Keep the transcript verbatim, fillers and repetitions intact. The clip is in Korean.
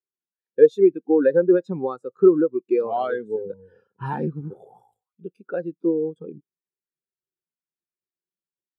열심히 듣고 레전드 회차 모아서 글 올려볼게요. 아이고, 아이고 이렇게까지 또 저희